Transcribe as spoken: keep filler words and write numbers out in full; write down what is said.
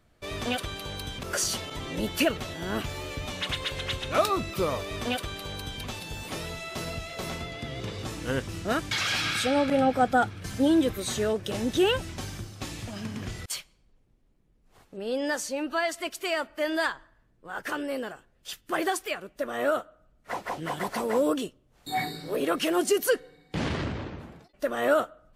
くし、見てろな。おっと。え？忍びの方、忍術使用厳禁？みんな心配して来てやってんだ。わかんねえなら引っ張り出してやるってばよ。ナルト奥義、お色気の術ってばよ。